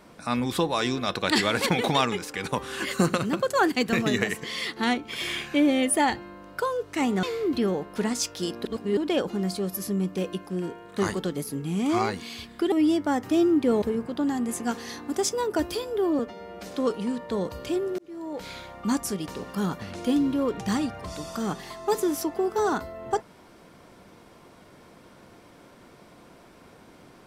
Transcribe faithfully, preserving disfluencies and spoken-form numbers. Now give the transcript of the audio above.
あの嘘は言うなとかって言われても困るんですけどそんなことはないと思います。いやいや、はい、えー、さあ今回の燃料倉敷ということでお話を進めていくということですね。はいはい、といえば天領ということなんですが、私なんか天領というと天領祭りとか天領太鼓とか、まずそこが